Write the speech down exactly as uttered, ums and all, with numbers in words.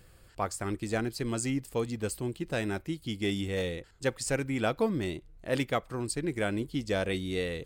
पाकिस्तान की जानिब से मजीद फौजी दस्तों की तैनाती की गई है, जबकि सरहदी इलाकों में हेलीकॉप्टरों से निगरानी की जा रही है।